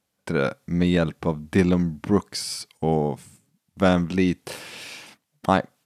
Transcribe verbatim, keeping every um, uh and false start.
med hjälp av Dylan Brooks och Van Vliet. Nej,